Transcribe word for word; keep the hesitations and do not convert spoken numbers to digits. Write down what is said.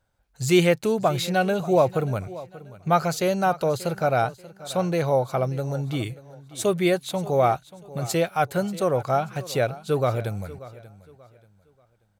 जिहेतु बांसिनानो हौवाफोरमोन, माखासे नाट' सोरखारा सन्देह' खालामदोंमोन दि स'भियेट संघआ मोनसे आथोन जर'खा हाथियार जौगाहोदोंमोन।